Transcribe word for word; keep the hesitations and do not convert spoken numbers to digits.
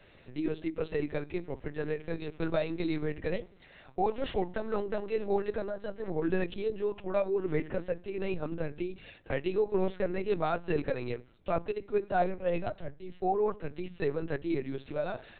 USD पर cell करके profit generate करके फिर बाइंग के लिए वेट करें। और जो शॉर्ट टर्म लॉन्ग टर्म के होल्ड करना चाहते हैं होल्ड रखिए, जो थोड़ा और वेट कर सकते हैं कि नहीं हम थर्टी थर्टी को क्रॉस करने के बाद सेल करेंगे। तो आपके लिए क्विक टारगेट रहेगा थर्टी फोर और thirty seven thirty eight USD वाला,